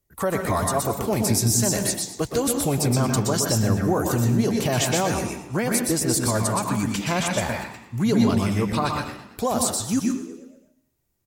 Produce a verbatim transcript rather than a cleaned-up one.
Credit cards offer points as incentives, but those points amount to less than their worth in real cash value. Ramps Business Cards offer you cash back, real money in your pocket. Plus, you...